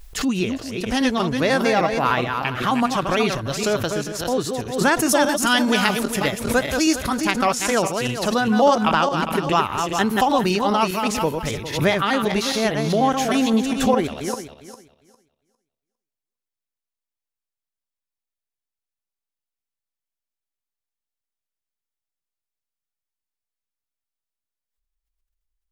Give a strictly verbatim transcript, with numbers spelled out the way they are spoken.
Two years, depending on where they are applied and how much abrasion the surface is exposed to. That is all the time we have for today, but please contact our sales team to learn more about liquid glass and follow me on our Facebook page, where I will be sharing more training tutorials.